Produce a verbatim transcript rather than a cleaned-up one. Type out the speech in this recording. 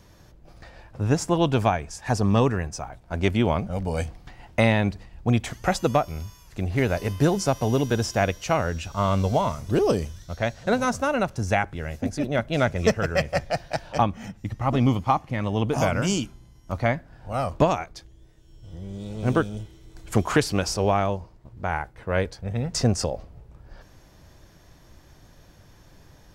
This little device has a motor inside. I'll give you one. Oh boy. And when you press the button, you can hear that. It builds up a little bit of static charge on the wand. Really? Okay. And it's not enough to zap you or anything, so you're not, you're not going to get hurt or anything. Um, you could probably move a pop can a little bit oh, better. Neat. Okay. Wow. But remember from Christmas a while back, right? Mm-hmm. Tinsel.